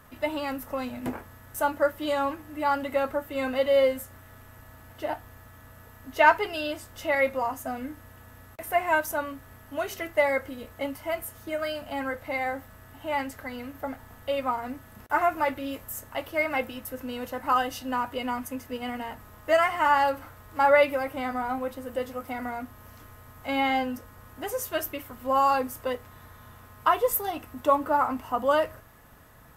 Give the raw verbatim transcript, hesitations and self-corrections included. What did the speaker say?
keep the hands clean. Some perfume, the On-To-Go perfume. It is ja Japanese Cherry Blossom. Next I have some Moisture Therapy Intense Healing and Repair Hand Cream from Avon. I have my Beats. I carry my Beats with me, which I probably should not be announcing to the internet. Then I have my regular camera, which is a digital camera. And this is supposed to be for vlogs, but I just like don't go out in public.